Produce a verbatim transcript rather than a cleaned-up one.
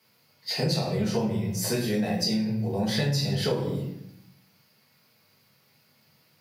陈小玲说明此举乃经舞龙生前授意。